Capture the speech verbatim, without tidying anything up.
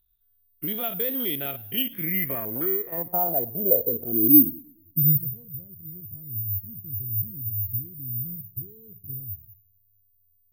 River Benue na big river wey enter Nigeria from Cameroon. E dey support rice millet farming and fish for the villagers wey dey live close to am.